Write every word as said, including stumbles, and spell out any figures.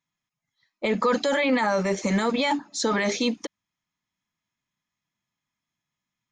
El corto reinado de Zenobia sobre Egipto